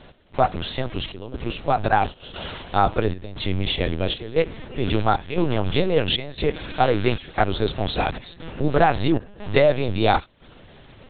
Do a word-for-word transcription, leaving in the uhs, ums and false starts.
quatrocentos quilômetros quadrados. A presidente Michelle Bachelet pediu uma reunião de emergência para identificar os responsáveis. O Brasil deve enviar